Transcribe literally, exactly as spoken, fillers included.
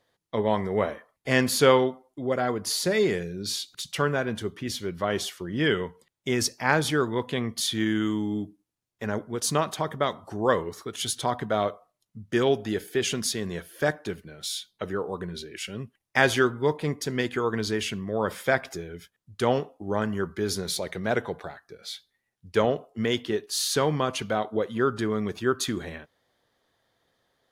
along the way. And so what I would say is, to turn that into a piece of advice for you, is as you're looking to, and I, let's not talk about growth, let's just talk about build the efficiency and the effectiveness of your organization. As you're looking to make your organization more effective, don't run your business like a medical practice. Don't make it so much about what you're doing with your two hands